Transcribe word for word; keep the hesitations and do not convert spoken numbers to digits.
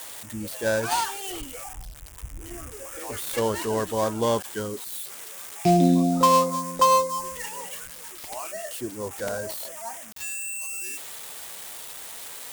These guys are so adorable. I love goats. Cute little guys.